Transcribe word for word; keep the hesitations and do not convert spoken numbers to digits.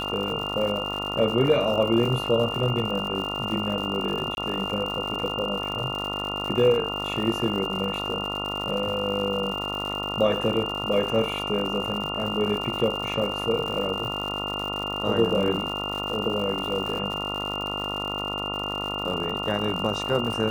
İşte bayağı ya böyle abilerimiz falan filan dinlerdi, dinlerdi böyle işte internet kafede falan filan. Bir de şeyi seviyordum ben işte. Ee, Baytar'ı. Baytar işte zaten en böyle pik yapmış şarkısı herhalde. O Aynen da bayağı, öyle. o da bayağı güzeldi yani. Tabii. Yani başka mesela